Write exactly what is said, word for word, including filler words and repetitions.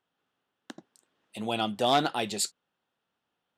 And when I'm done, I just